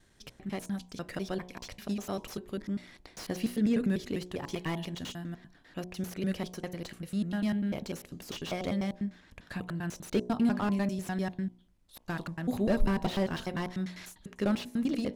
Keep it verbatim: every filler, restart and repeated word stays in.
hat die körperliche aktiv auszudrücken, das viel viel möglich durch die eigenen Stimme. Du hast die Möglichkeit zu telefonieren, etwas zu bestellen, du kannst Dinge organisieren, sogar ein Buch behalten, es gibt ganz viele